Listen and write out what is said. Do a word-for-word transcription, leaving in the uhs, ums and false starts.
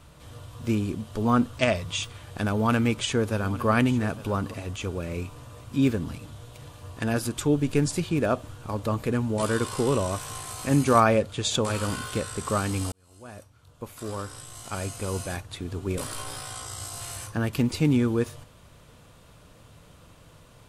the blunt edge, and I want to make sure that I'm grinding that blunt edge away evenly. And as the tool begins to heat up, I'll dunk it in water to cool it off and dry it just so I don't get the grinding wheel wet before I go back to the wheel. And I continue with